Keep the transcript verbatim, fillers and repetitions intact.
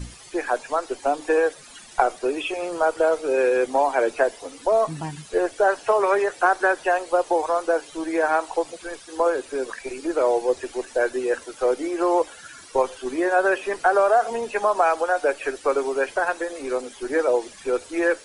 حتما به سمت افزایش این مبلغ ما حرکت کنیم. ما بله. در سالهای قبل از جنگ و بحران در سوریه هم خب میتونستیم ما خیلی روابط گسترده اقتصادی رو با سوریه نداشتیم، علیرغم این که ما معمولا در چهل سال گذشته هم بین ایران و سوریه روابط سیاسی